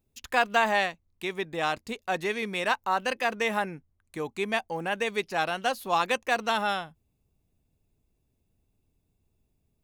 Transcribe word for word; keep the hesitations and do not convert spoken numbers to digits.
ਕਰਦਾ ਹੈ ਕਿ ਵਿਦਿਆਰਥੀ ਅਜੇ ਵੀ ਮੇਰਾ ਆਦਰ ਕਰਦੇ ਹਨ ਕਿਉਂਕਿ ਮੈਂ ਉਨ੍ਹਾਂ ਦੇ ਵਿਚਾਰਾਂ ਦਾ ਸਵਾਗਤ ਕਰਦਾ ਹਾਂ।